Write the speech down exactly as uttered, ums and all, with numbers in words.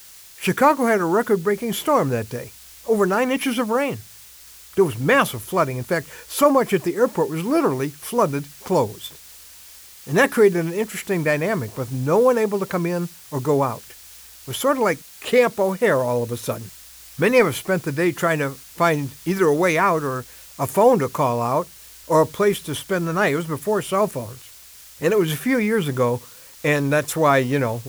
Chicago had a record-breaking storm that day, over nine inches of rain. There was massive flooding. In fact, so much that the airport was literally flooded closed. And that created an interesting dynamic with no one able to come in or go out. It was sort of like Camp O'Hare all of a sudden. Many of us spent the day trying to find either a way out or a phone to call out or a place to spend the night. It was before cell phones. And it was a few years ago, and that's why, you know,